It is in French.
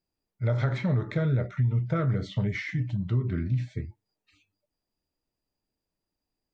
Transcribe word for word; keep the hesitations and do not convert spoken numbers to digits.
L'attraction locale la plus notable sont les chutes d'eau de Liffey.